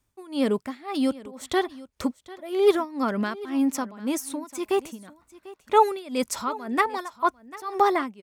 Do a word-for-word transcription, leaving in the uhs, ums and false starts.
उनीहरू कहाँ यो टोस्टर थुप्रै रङहरूमा पाइन्छ भन्ने सोचेकै थिइनँ र उनीहरूले छ भन्दा मलाई अचम्भ लाग्यो।